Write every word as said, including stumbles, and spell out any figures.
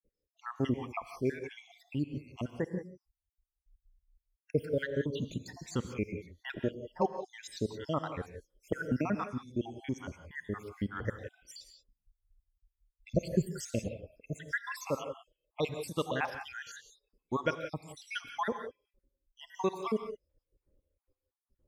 Everyone else there is nothing. If I urge you to participate, it will help you survive, for none of you will lose a hair from your heads. That being said, as I said, I went to the last years, we're about to have a camp, right?